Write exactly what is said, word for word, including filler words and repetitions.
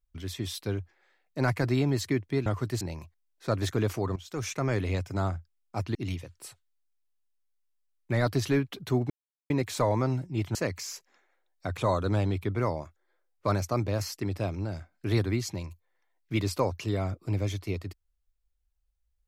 syster en akademisk utbildning så att vi skulle få de största möjligheterna att lyckas i livet. När jag till slut tog min examen nittonhundrasex, jag klarade mig mycket bra, var nästan bäst i mitt ämne, redovisning, vid det statliga universitetet.